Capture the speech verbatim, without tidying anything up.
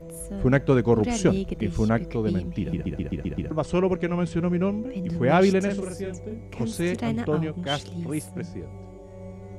Fue un acto de corrupción y fue un acto de mentira. Solo porque no mencionó mi nombre y fue hábil en eso, presidente. José Antonio Kast Riff, presidente.